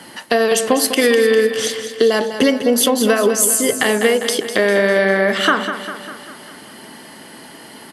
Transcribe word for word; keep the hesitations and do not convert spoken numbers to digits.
Euh, je pense que la pleine conscience va aussi avec... Euh... Ah